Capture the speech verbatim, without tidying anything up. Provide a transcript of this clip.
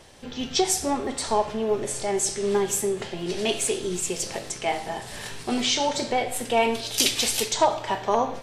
You just want the top and you want the stems to be nice and clean. It makes it easier to put together. On the shorter bits, again, keep just the top couple